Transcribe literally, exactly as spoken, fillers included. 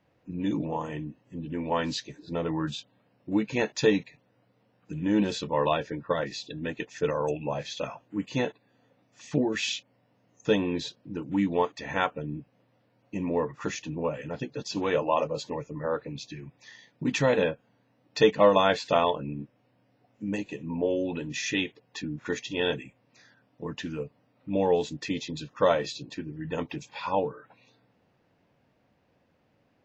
new wine into new wineskins. In other words, we can't take the newness of our life in Christ and make it fit our old lifestyle. We can't force things that we want to happen in more of a Christian way. And I think that's the way a lot of us North Americans do. We try to take our lifestyle and make it mold and shape to Christianity, or to the morals and teachings of Christ, and to the redemptive power